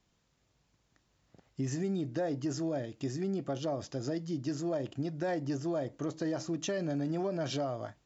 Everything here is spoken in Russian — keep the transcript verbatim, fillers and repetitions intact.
Извини, дай дизлайк. Извини, пожалуйста, зайди, дизлайк. Не дай дизлайк. Просто я случайно на него нажала.